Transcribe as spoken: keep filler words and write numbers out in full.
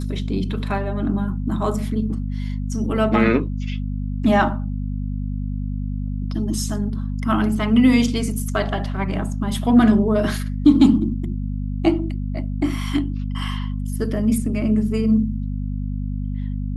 Das verstehe ich total, wenn man immer nach Hause fliegt zum Urlaub machen. Mhm. Ja. Dann ist dann, kann man auch nicht sagen, nö, ich lese jetzt zwei, drei Tage erstmal. Ich brauche meine Ruhe. Das wird dann nicht so gern gesehen.